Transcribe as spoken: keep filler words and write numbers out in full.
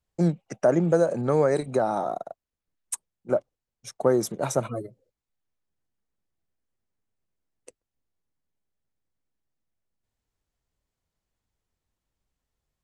مم. التعليم بدأ ان هو يرجع. لا، مش كويس، مش احسن حاجة.